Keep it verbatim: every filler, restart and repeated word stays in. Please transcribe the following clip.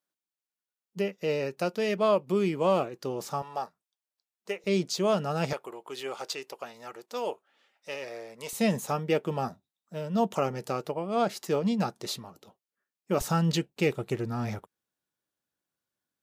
で、えー、例えば V は、えっと、さんまん。で、H はななひゃくろくじゅうはちとかになると、えー、にせんさんびゃくまんのパラメータとかが必要になってしまうと。要は さんじゅっケーかけるななひゃく。